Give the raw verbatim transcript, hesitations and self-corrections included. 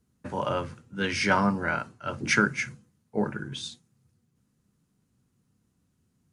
of the genre of church orders.